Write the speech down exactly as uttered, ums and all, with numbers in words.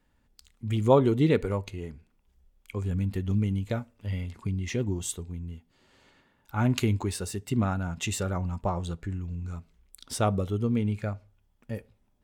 Vi voglio dire però che ovviamente domenica è il quindici agosto, quindi anche in questa settimana ci sarà una pausa più lunga. Sabato e domenica è